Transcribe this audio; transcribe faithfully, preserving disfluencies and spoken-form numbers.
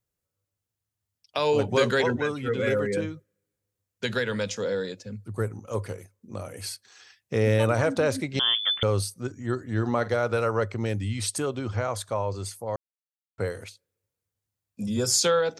Oh, like what, the greater what will you deliver area. to? The greater metro area, Tim. The greater. Okay, nice. And I have to ask again because the, you're you're my guy that I recommend. Do you still do house calls as far as repairs? Yes, sir. At